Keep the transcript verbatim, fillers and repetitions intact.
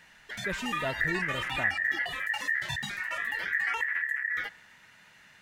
कशी दाखवीन रस्ता.